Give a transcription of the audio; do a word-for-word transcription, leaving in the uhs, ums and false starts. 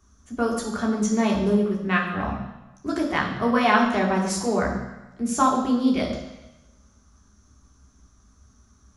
The boats will come in tonight loaded with mackerel. Look at them, away out there by the score. And salt will be needed.